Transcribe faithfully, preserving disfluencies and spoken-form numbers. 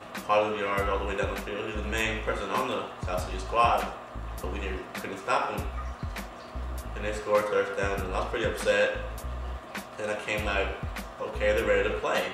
followed the yard all the way down the field. He was the main person on the South City squad, but we didn't, couldn't stop him. And they scored a touchdown, and I was pretty upset. Then I came like, okay, they're ready to play.